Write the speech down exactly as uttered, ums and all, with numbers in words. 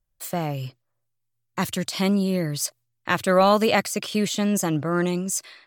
Faye. After ten years, after all the executions and burnings,